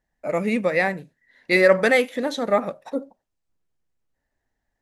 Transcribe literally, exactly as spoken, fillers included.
رهيبة يعني. يعني ربنا يكفينا شرها.